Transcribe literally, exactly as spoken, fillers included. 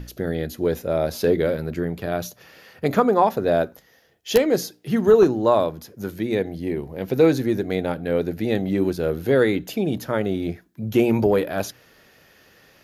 experience with uh, Sega and the Dreamcast. And coming off of that, Seamus, he really loved the V M U. And for those of you that may not know, the V M U was a very teeny tiny Game Boy-esque